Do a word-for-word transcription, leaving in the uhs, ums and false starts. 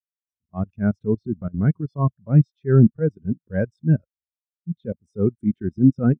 Podcast hosted by Microsoft Vice Chair and President Brad Smith. Each episode features insight